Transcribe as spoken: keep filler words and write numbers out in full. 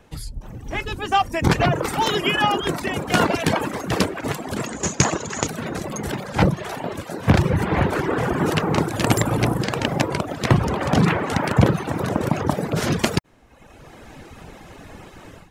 Hedefi zapt ettiler. Onu geri aldık Cengaver.